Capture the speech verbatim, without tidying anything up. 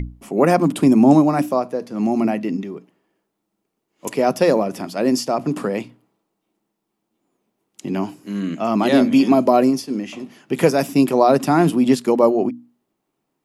For what happened between the moment when I thought that to the moment I didn't do it. Okay, I'll tell you a lot of times. I didn't stop and pray. You know? Mm. Um, I yeah, didn't beat man. my body in submission. Because I think a lot of times we just go by what we